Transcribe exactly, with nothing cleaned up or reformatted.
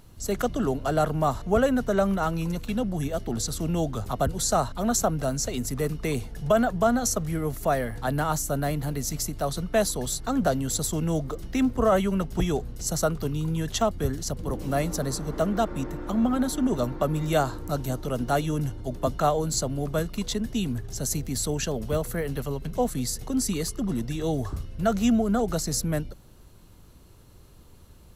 Sa ikatulong alarma, walay natalang naangin nga kinabuhi atol sa sunog. Apan usa ang nasamdan sa insidente. Bana-bana sa Bureau of Fire, anaas sa nine hundred sixty thousand pesos ang danyo sa sunog. Temporaryong nagpuyo sa Santo Niño Chapel sa Purok nine sa nasigutang dapit ang mga nasunugang pamilya. Nga gihaturan dayon og pagkaon sa mobile kitchen team sa City Social Welfare and Development Office kun C S W D O. Naghimo na og assessment